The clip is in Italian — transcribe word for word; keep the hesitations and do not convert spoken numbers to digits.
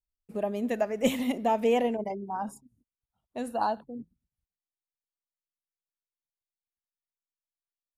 Sicuramente da vedere da avere non è il massimo. Esatto.